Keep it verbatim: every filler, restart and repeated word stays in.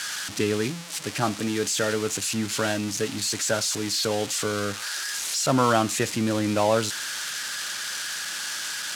Daily, the company you had started with a few friends that you successfully sold for somewhere around fifty million dollars.